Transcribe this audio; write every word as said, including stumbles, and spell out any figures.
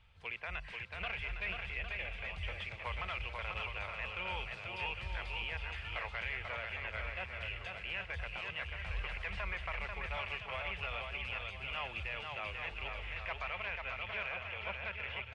Politana, Politana registra incidències, segons s'informen els operadors de metro, autobusos, tramvies, ferrocarrils de la Generalitat i Vies de Catalunya. Aprofitem també per recordar als usuaris de les línies nou i deu del metro que per obres de millora del vostre trajecte